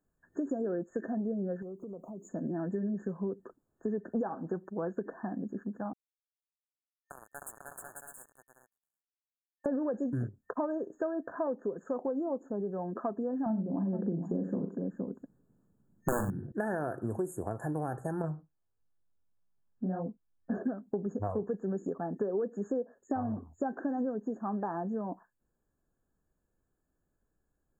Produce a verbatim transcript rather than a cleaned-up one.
之前有一次看电影的时候坐得太前面了，就是那时候就是仰着脖子看的，就是这样。但如果就靠微、嗯、稍微靠左侧或右侧这种靠边上一点，我还是可以接受接受的。嗯，那你会喜欢看动画片吗？没有，我不我不怎么喜欢。对，我只是像、哦、像柯南这种剧场版这种。